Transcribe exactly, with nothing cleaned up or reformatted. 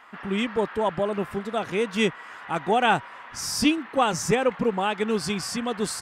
Concluir, botou a bola no fundo da rede. Agora cinco a zero para o Magnus em cima do